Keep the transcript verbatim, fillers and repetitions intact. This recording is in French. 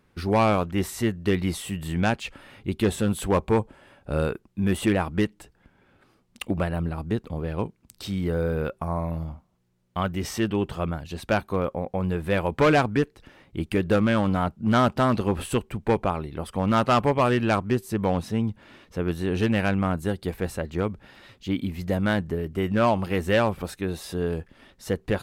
joueur décide de l'issue du match et que ce ne soit pas euh, monsieur l'arbitre ou madame l'arbitre, on verra, qui euh, en, en décide autrement. J'espère qu'on on ne verra pas l'arbitre et que demain, on n'entendra surtout pas parler. Lorsqu'on n'entend pas parler de l'arbitre, c'est bon signe. Ça veut dire généralement dire qu'il a fait sa job. J'ai évidemment de, d'énormes réserves parce que ce, cette per,